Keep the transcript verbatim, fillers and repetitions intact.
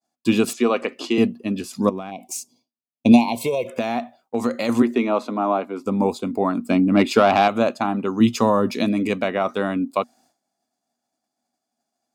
to just feel like a kid and just relax. And that, I feel like that over everything else in my life is the most important thing, to make sure I have that time to recharge and then get back out there and fuck.